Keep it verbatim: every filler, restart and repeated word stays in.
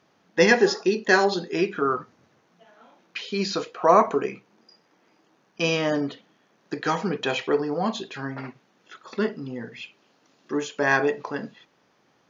they have this eight thousand acre piece of property, and the government desperately wants it during the Clinton years. Bruce Babbitt and Clinton.